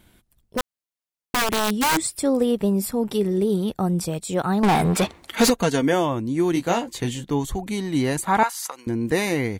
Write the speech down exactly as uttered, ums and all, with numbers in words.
Iori used to live in 소길리 on Jeju Island. 해석하자면 이효리가 제주도 소길리에 살았었는데